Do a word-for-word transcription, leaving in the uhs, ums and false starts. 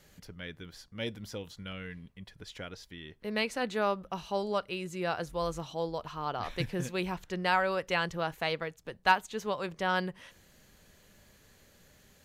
to made them made themselves known into the stratosphere. It makes our job a whole lot easier as well as a whole lot harder because we have to narrow it down to our favorites, but that's just what we've done.